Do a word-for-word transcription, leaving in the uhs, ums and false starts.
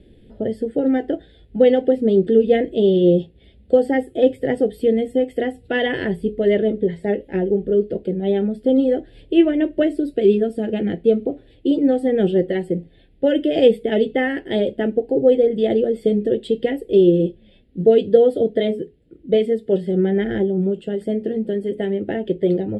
de su formato, bueno, pues me incluyan eh, cosas extras, opciones extras para así poder reemplazar algún producto que no hayamos tenido y bueno, pues sus pedidos salgan a tiempo y no se nos retrasen, porque este ahorita eh, tampoco voy del diario al centro, chicas, eh, voy dos o tres veces por semana a lo mucho al centro, entonces también para que tengamos